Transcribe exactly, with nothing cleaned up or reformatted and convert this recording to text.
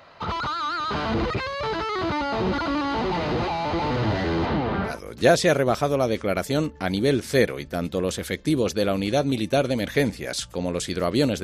Ya se ha rebajado la declaración a nivel cero y tanto los efectivos de la Unidad Militar de Emergencias como los hidroaviones